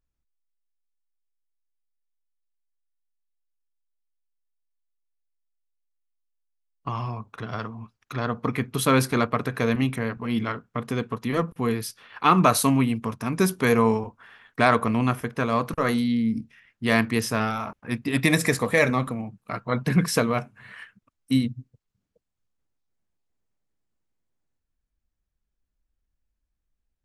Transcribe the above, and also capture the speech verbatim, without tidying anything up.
Ah, claro, claro, porque tú sabes que la parte académica y la parte deportiva, pues ambas son muy importantes, pero claro, cuando una afecta a la otra, ahí ya empieza, eh, ti- tienes que escoger, ¿no? Como a cuál tengo que salvar. Y